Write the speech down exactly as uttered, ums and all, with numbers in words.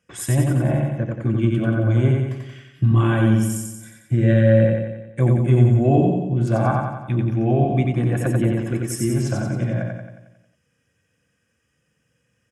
por cento, né? Até porque um dia a gente vai morrer, mas é, eu, eu vou usar, eu vou obter essa dieta flexível, sabe? É,